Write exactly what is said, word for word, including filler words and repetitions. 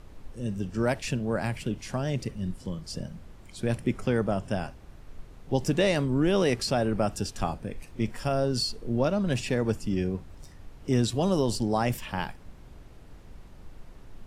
the direction we're actually trying to influence in. So we have to be clear about that. Well, today I'm really excited about this topic because what I'm going to share with you is one of those life hacks